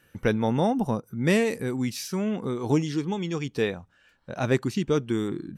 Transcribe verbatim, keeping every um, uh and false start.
pleinement membres, mais où ils sont religieusement minoritaires, avec aussi une période de,